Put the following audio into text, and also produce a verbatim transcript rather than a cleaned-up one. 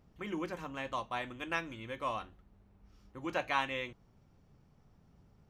ไม่รู้ว่าจะทำอะไรต่อไปมึงก็นั่งหนีไปก่อนเดี๋ยวกูจัดการเอง